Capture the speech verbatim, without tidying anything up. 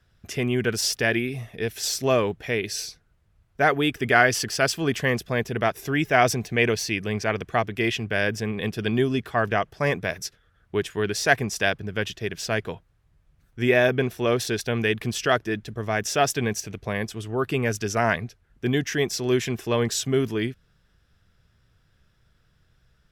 continued at a steady, if slow, pace. That week, the guys successfully transplanted about three thousand tomato seedlings out of the propagation beds and into the newly carved-out plant beds, which were the second step in the vegetative cycle. The ebb and flow system they'd constructed to provide sustenance to the plants was working as designed, the nutrient solution flowing smoothly.